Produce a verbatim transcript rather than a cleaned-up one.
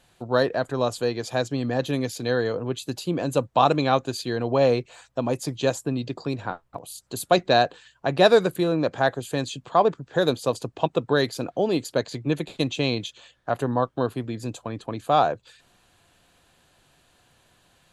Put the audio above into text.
right after Las Vegas has me imagining a scenario in which the team ends up bottoming out this year in a way that might suggest the need to clean house. Despite that, I gather the feeling that Packers fans should probably prepare themselves to pump the brakes and only expect significant change after Mark Murphy leaves in twenty twenty-five.